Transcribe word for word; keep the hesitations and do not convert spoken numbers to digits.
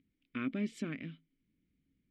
Arbeitssejr